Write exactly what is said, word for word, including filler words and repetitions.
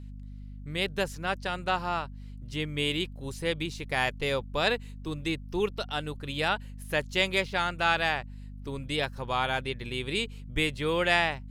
में दस्सना चांह्‌दा हा जे मेरी कुसै बी शिकायता उप्पर तुं'दी तुर्त अनुक्रिया सच्चैं गै शानदार ऐ। तुं'दी अखबारा दी डलीवरी बेजोड़ ऐ।